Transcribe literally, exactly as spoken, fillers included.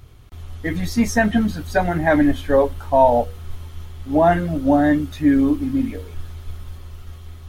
If you see symptoms of someone having a stroke, call one one two immediately.